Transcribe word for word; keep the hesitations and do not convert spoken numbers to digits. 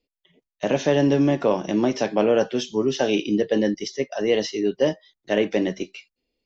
Erreferendumeko emaitzak baloratuz, buruzagi independentistek adierazi dute garaipenetik.